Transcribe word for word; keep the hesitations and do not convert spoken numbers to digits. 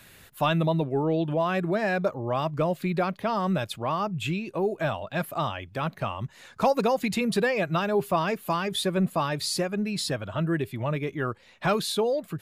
Find them on the World Wide Web, rob golfi dot com. That's Rob, G O L F I dot com. Call the Golfi team today at nine oh five, five seven five, seven seven zero zero if you want to get your house sold for